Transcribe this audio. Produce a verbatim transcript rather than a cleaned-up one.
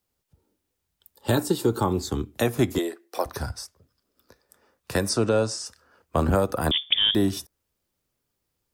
Herzlich willkommen zum F E G Podcast. Kennst du das? Man hört ein Licht